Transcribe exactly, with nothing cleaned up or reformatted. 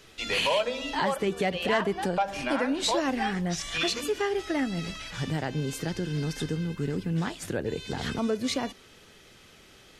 Asta e chiar prea de tot. E, domnișoara Ana, așa se fac reclamele. Dar administratorul nostru, domnul Gureu, e un maestru al reclamei. Am văzut și a...